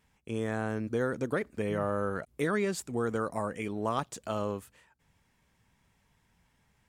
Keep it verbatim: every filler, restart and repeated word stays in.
And they're they're great. They are areas where there are a lot of